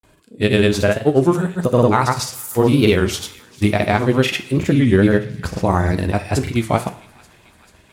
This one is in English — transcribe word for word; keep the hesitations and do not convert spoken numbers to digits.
It is that over the last forty years, the average intra-year decline in S and P five